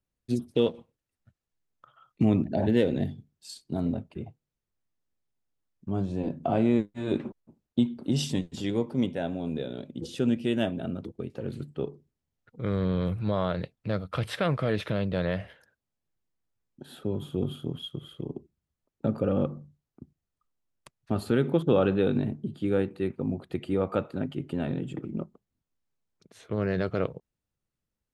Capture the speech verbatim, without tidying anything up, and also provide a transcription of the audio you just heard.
ずっと、もうあれだよね。なんだっけ。マジで、ああいう一一種の地獄みたいなもんだよね。一生抜けれないもんね、あんなとこいたらずっと。うーん、まあね、なんか価値観変えるしかないんだよね。そうそうそうそうそう。だから、まあ、それこそあれだよね。生きがいっていうか目的分かってなきゃいけないよね、自分の。そうね、だから